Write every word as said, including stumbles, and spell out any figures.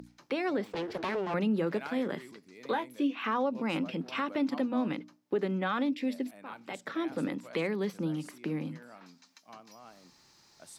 They're listening to their morning yoga playlist. Let's see how a brand can tap into the moment with a non-intrusive spot that complements their listening experience. Online, a